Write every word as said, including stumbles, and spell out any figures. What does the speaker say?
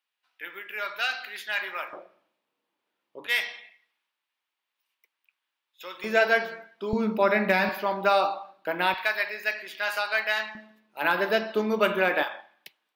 tributary of the Krishna river. Okay. So these are the two important dams from the Karnataka, that is the Krishna Sagar Dam, another the Tungabhadra Dam.